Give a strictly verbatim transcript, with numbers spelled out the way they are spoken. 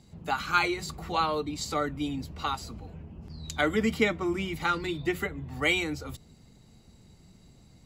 the highest quality sardines possible. I really can't believe how many different brands of